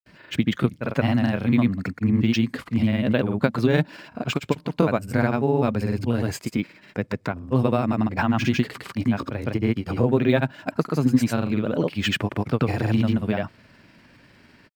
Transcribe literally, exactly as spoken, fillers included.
špičkový tréner Milan Klimčík v knihe ukazuje, ako športovať zdravo a bez bolesti. Petra Vlhová, mama Gamšík v knihách pre deti hovoria, ako z nich sa veľkí športovia herlinovia.